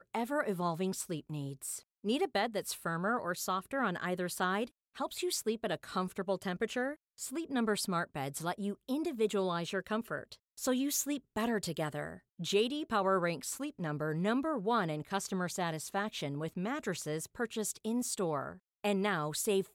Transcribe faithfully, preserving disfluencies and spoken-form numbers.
ever-evolving sleep needs. Need a bed that's firmer or softer on either side? Helps you sleep at a comfortable temperature? Sleep Number smart beds let you individualize your comfort, so you sleep better together. J D Power ranks Sleep Number number one in customer satisfaction with mattresses purchased in-store. And now save